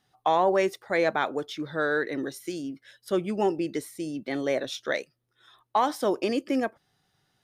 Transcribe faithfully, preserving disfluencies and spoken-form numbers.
Always pray about what you heard and received so you won't be deceived and led astray. Also, anything